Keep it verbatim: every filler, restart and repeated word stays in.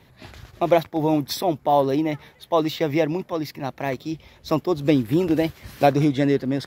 Um abraço pro povão de São Paulo aí, né? Os paulistas já vieram, muito paulistas aqui na praia aqui. São todos bem-vindos, né? Lá do Rio de Janeiro também, os